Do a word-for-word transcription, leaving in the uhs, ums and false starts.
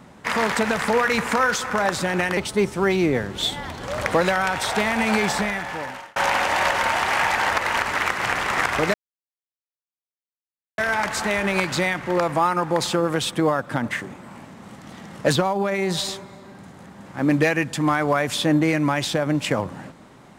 To the forty-first president and sixty-tee years for their outstanding example, for their outstanding example of honorable service to our country. As always, I'm indebted to my wife, Cindy, and my seven children.